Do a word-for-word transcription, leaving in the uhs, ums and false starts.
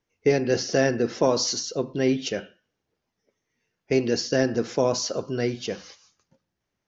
He understands the forces of nature. He understands the force of nature.